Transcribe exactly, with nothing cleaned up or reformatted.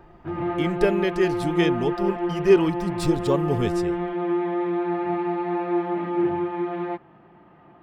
ইন্টারনেটের যুগে নতুন ঈদের ঐতিহ্যের জন্ম হয়েছে।